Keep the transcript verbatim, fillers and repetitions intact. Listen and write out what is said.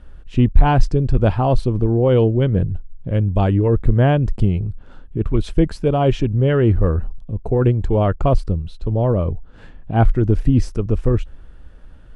She passed into the house of the royal women, and by your command, king, it was fixed that I should marry her, according to our customs, tomorrow, after the feast of the first